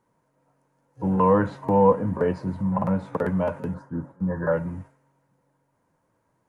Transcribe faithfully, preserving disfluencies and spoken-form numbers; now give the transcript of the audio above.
The lower school embraces Montessori methods through kindergarten.